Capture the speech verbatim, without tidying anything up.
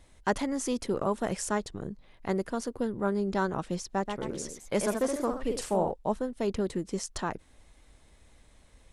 A tendency to overexcitement and the consequent running down of his batteries is a physical pitfall often fatal to this type.